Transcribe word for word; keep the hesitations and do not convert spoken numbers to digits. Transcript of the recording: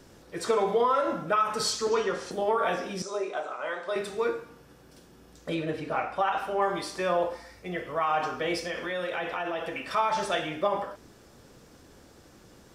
It's going to, one, not destroy your floor as easily as iron plates would. Even if you got a platform, you still, in your garage or basement, really, I, I like to be cautious, I use bumper.